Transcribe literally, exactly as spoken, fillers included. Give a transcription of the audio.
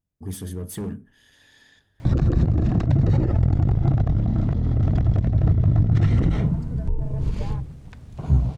in questa situazione.